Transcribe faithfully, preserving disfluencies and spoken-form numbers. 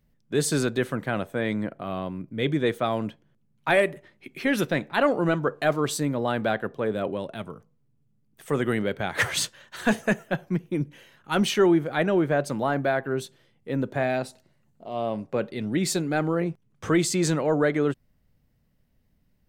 This is a different kind of thing. Um, maybe they found... I had. Here's the thing. I don't remember ever seeing a linebacker play that well ever for the Green Bay Packers. I mean, I'm sure we've... I know we've had some linebackers in the past, um, but in recent memory, preseason or regular,